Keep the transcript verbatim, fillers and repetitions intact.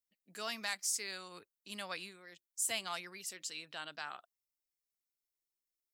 going back to, you know, what you were saying, all your research that you've done about